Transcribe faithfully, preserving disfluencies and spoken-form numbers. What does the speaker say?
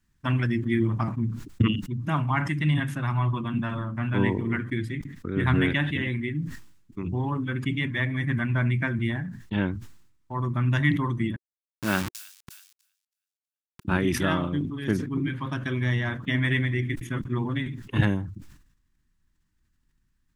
दंड दी थी वो हाथ में। हम्म। इतना मारती थी नहीं यार सर हमारे को, डंडा डंडा ओ, लेके वो लड़की उसे। फिर हमने क्या किया एक दिन, हम्म, वो लड़की के बैग में से डंडा निकाल दिया हाँ और वो डंडा ही तोड़ दिया। हाँ भाई क्या फिर साहब पूरे फिर। स्कूल में पता चल गया यार, कैमरे में देखे सब लोगों ने। हाँ